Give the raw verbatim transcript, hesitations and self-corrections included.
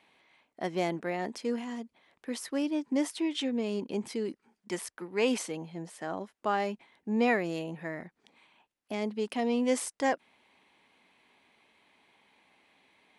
Van Brandt, who had persuaded Mister Germain into disgracing himself by marrying her and becoming the step